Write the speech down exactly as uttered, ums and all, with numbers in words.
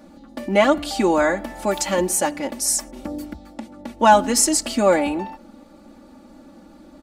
Now cure for ten seconds. While this is curing,